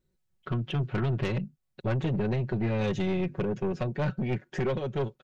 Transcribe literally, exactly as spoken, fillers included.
그럼 좀 별론데? 완전 연예인급이어야지. 그래도 성격이 들어도